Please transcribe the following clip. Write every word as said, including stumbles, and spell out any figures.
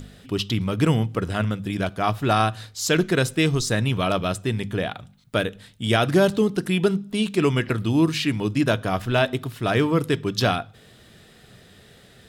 ਪੁਸ਼ਟੀ ਮਗਰੋਂ ਪ੍ਰਧਾਨ ਮੰਤਰੀ ਦਾ ਕਾਫਲਾ ਸੜਕ ਰਸਤੇ ਹੁਸੈਨੀ ਵਾਲਾ ਵਾਸਤੇ ਨਿਕਲਿਆ। ਪਰ ਯਾਦਗਾਰ ਤੋਂ ਤਕਰੀਬਨ ਤੀਹ ਕਿਲੋਮੀਟਰ ਦੂਰ ਸ਼੍ਰੀ ਮੋਦੀ ਦਾ ਕਾਫਲਾ ਇੱਕ ਫਲਾਈਓਵਰ ਤੇ ਪੁੱਜਾ